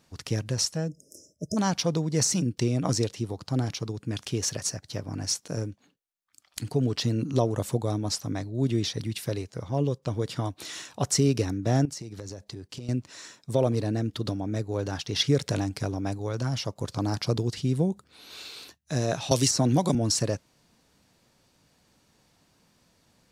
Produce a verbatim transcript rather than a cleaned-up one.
Ott kérdezted. A tanácsadó ugye szintén azért hívok tanácsadót, mert kész receptje van. Ezt Komocsin Laura fogalmazta meg úgy, ő is egy ügyfelétől hallotta, hogyha a cégemben, cégvezetőként valamire nem tudom a megoldást, és hirtelen kell a megoldás, akkor tanácsadót hívok. Ha viszont magamon szeret